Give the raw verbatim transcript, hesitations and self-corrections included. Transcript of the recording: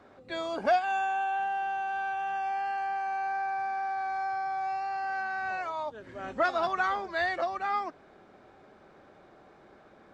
To hell! Brother, hold on, man, hold on.